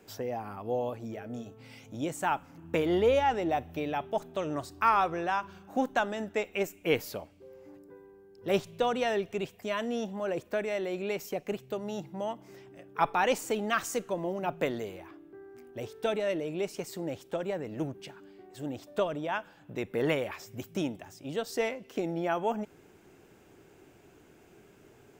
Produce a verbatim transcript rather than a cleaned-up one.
sea a vos y a mí. Y esa pelea de la que el apóstol nos habla justamente es eso. La historia del cristianismo, la historia de la iglesia, Cristo mismo, aparece y nace como una pelea. La historia de la iglesia es una historia de lucha, es una historia de peleas distintas. Y yo sé que ni a vos ni